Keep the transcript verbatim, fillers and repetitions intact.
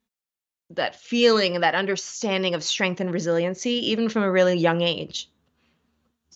that feeling, that understanding of strength and resiliency, even from a really young age.